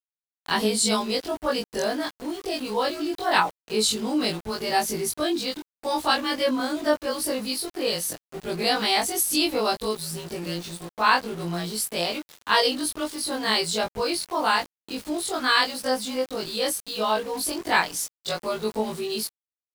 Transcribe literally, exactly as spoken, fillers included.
a região metropolitana, o interior e o litoral. Este número poderá ser expandido conforme a demanda pelo serviço cresça. O programa é acessível a todos os integrantes do quadro do magistério, além dos profissionais de apoio escolar e funcionários das diretorias e órgãos centrais. De acordo com o Vinícius